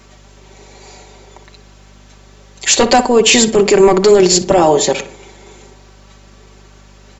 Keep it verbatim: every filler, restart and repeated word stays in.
что такое чизбургер макдональдс браузер